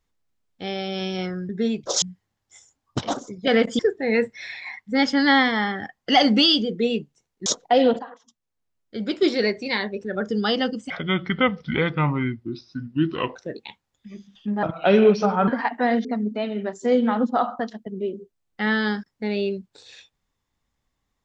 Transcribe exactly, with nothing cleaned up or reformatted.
آم، البيض. الجيلاتين. بس بس عشان انا، لا البيض البيض. ايوه صح. البيض والجيلاتين على فكرة برضه، المية لو جبتي حاجة كده بتلاقيها اتعملت، بس البيض أكتر يعني. لا ايوه صح عندك حق فعلا كان بيتعمل، بس هي المعروفه اكتر كانت البيض. اه تمام.